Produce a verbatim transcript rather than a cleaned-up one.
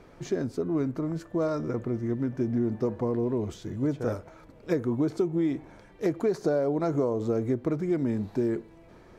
Senza lui entra in squadra praticamente diventa Paolo Rossi. Questa, certo. Ecco, questo qui, e questa è una cosa che praticamente